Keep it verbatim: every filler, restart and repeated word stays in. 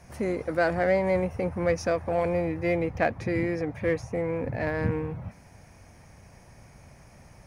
to about having anything for myself or wanting to do any tattoos and piercing and